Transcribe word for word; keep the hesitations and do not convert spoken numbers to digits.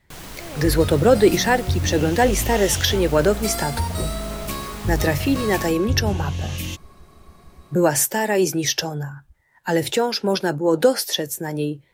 Gdy Złotobrody i Szarki przeglądali stare skrzynie w ładowni statku, natrafili na tajemniczą mapę. Była stara i zniszczona, ale wciąż można było dostrzec na niej